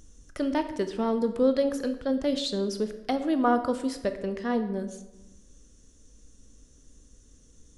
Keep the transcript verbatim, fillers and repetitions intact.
conducted round the buildings and plantations with every mark of respect and kindness.